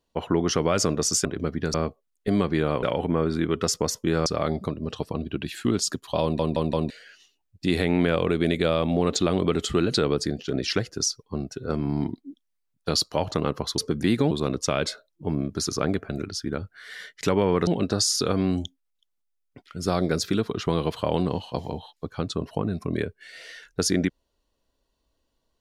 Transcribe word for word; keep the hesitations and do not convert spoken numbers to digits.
auch logischerweise, und das ist dann immer wieder, immer wieder, auch immer über das, was wir sagen, kommt immer drauf an, wie du dich fühlst. Es gibt Frauen, bauen, bauen, bauen, die hängen mehr oder weniger monatelang über der Toilette, weil es ihnen ständig schlecht ist. Und ähm, das braucht dann einfach so Bewegung, so eine Zeit, um bis es eingependelt ist wieder. Ich glaube aber, das, und das ähm, sagen ganz viele schwangere Frauen, auch, auch, auch Bekannte und Freundinnen von mir, dass ihnen die